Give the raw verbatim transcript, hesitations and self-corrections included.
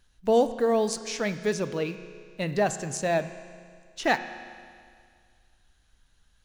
Both girls shrank visibly, and Destin said, "Check."